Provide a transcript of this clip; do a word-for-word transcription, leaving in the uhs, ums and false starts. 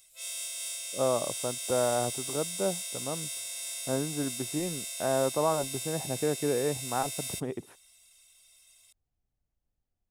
اه فانت هتتغدى تمام، هننزل البسين. آه طبعا البسين احنا كده كده ايه معاه لحد ما يقفل.